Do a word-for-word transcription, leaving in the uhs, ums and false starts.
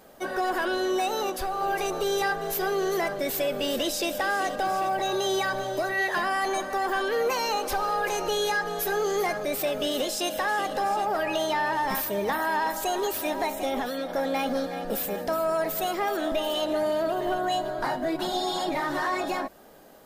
को हमने छोड़ दिया, सुन्नत से भी रिश्ता तोड़ लिया। कुरान को हमने छोड़ दिया, सुन्नत से भी रिश्ता तोड़ लिया। इस्लाम से निस्बत हमको नहीं, इस तौर से हम बेनूर हुए। अब दीन रहा जब